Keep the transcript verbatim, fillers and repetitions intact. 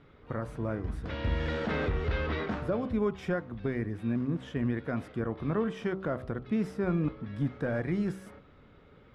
прославился. Зовут его Чак Берри, знаменитейший американский рок-н-ролльщик, автор песен, гитарист.